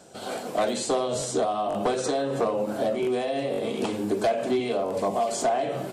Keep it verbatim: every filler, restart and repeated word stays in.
resource uh, person from anywhere in the country or from outside.